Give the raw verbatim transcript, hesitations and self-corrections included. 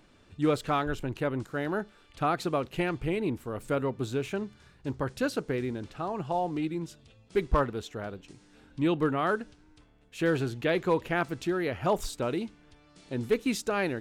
U S Congressman Kevin Cramer talks about campaigning for a federal position and participating in town hall meetings, big part of his strategy. Neil Bernard shares his Geico cafeteria health study, and Vicki Steiner